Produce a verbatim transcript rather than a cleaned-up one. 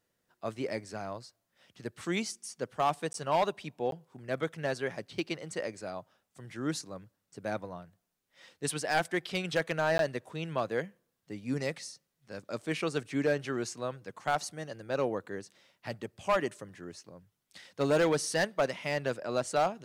of the exiles, to the priests, the prophets, and all the people whom Nebuchadnezzar had taken into exile from Jerusalem to Babylon. This was after King Jeconiah and the queen mother, the eunuchs, the officials of Judah and Jerusalem, the craftsmen and the metalworkers had departed from Jerusalem. The letter was sent by the hand of Elasah,